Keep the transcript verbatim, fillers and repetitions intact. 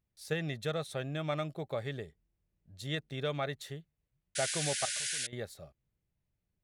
ସେ ନିଜର ସୈନ୍ୟମାନଙ୍କୁ କହିଲେ, ଯିଏ ତୀର ମାରିଛି, ତାକୁ ମୋ ପାଖକୁ ନେଇ ଆସ ।